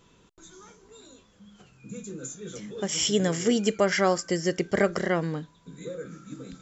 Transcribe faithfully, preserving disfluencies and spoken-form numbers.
афина выйди пожалуйста из этой программы